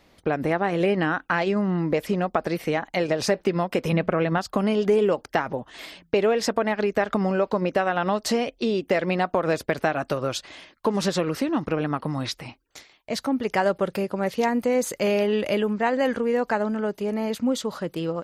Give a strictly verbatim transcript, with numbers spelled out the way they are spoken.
planteaba Elena, hay un vecino, Patricia, el del séptimo, que tiene problemas con el del octavo. Pero él se pone a gritar como un loco en mitad de la noche y termina por despertar a todos. ¿Cómo se soluciona un problema como este? Es complicado porque, como decía antes, el, el umbral del ruido cada uno lo tiene, es muy subjetivo